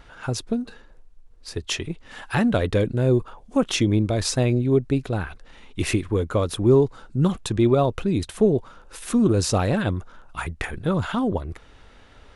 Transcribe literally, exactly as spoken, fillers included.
"Husband?" said she, "and I don't know what you mean by saying you would be glad, if it were God's will not to be well pleased, for, fool as I am, I don't know how one